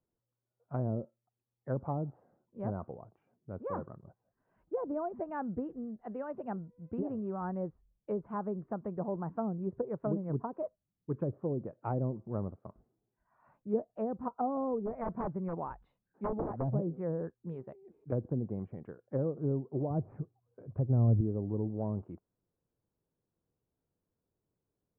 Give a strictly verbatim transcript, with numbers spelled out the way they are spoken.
I have AirPods yep. and Apple Watch. That's yeah. what I run with. Yeah, the only thing I'm beating, the only thing I'm beating yeah. you on is is having something to hold my phone. You just put your phone which, in your which, pocket, which I fully get. I don't run with a phone. Your AirPod, oh, your AirPods in your watch. Your watch that, plays your music. That's been the game changer. Air, the watch technology is a little wonky.